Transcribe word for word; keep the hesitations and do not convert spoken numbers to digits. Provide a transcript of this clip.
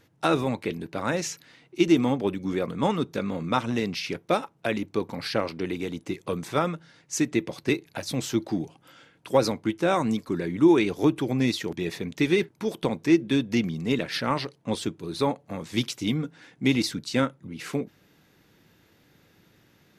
avant qu'elle ne paraisse, et des membres du gouvernement, notamment Marlène Schiappa, à l'époque en charge de l'égalité homme-femme, s'étaient portés à son secours. Trois ans plus tard, Nicolas Hulot est retourné sur B F M T V pour tenter de déminer la charge en se posant en victime, mais les soutiens lui font